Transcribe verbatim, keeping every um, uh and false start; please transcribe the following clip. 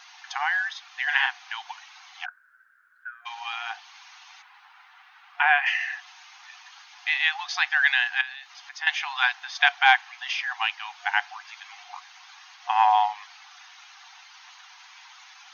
retires, they're going to have nobody. Yeah. So, uh, uh, it, it looks like they're going to, uh, it's potential that the step back from this year might go backwards even more. Um,